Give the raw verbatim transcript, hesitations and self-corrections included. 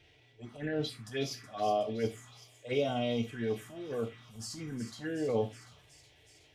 the Inner Disk uh, with A I A three oh four, you see the material